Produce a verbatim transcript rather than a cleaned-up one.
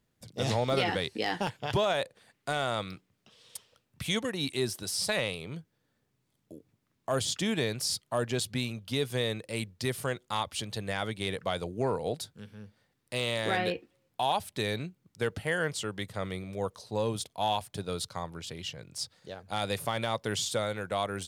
That's a whole nother yeah, debate. Yeah. But um, puberty is the same. Our students are just being given a different option to navigate it by the world. Mm-hmm. And right. often their parents are becoming more closed off to those conversations. Yeah. Uh, they find out their son or daughter's